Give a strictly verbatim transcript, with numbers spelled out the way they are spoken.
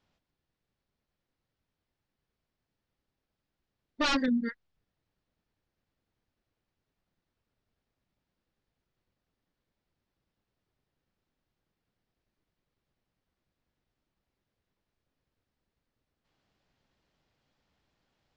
হুম হুম হুম।